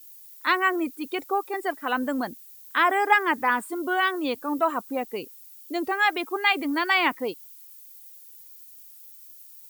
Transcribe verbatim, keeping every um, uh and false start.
आं आंनि टिकेटखौ केन्सेल खालामदोंमोन आरो रांआ दासिमबो आंनि एकाउन्टाव हाबफैयाखै। नोंथाङा बेखौ नायदों ना नायाखै?